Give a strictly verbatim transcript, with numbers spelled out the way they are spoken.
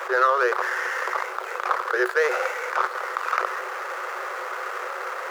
You know, they, but if they,